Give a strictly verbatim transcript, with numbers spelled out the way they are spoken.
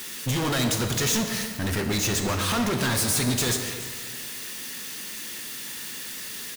your name to the petition, and if it reaches one hundred thousand signatures,